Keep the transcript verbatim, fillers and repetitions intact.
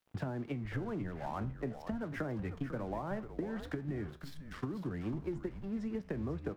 time enjoying your lawn instead of trying to keep it alive, there's good news. True Green is the easiest and most